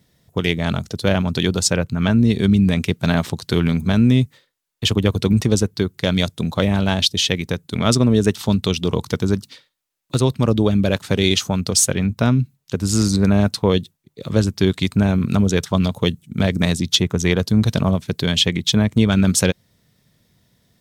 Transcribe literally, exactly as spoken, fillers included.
kollégának. Tehát ő elmondta, hogy oda szeretne menni, ő mindenképpen el fog tőlünk menni, és akkor gyakorlatilag útivezetőkkel mi adtunk ajánlást, és segítettünk. Azt gondolom, hogy ez egy fontos dolog. Tehát ez egy, az ott maradó emberek felé is fontos szerintem. Tehát ez az üzenet, hogy a vezetők itt nem, nem azért vannak, hogy megnehezítsék az életünket, hanem alapvetően segítsenek. Nyilván nem szeret